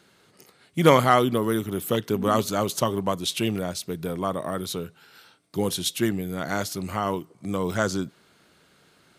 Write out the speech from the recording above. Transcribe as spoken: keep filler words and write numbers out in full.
you know, how, you know, radio could affect it, but I was I was talking about the streaming aspect, that a lot of artists are going to streaming, and I asked them how, you know, has it